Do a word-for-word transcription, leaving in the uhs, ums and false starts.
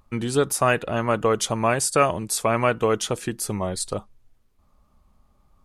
In dieser Zeit einmal Deutscher Meister und zweimal Deutscher Vizemeister.